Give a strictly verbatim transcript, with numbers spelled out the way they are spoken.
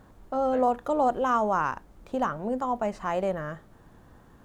เออรถก็รถเราอ่ะทีหลังไม่ต้องเอาไปใช้เลยนะ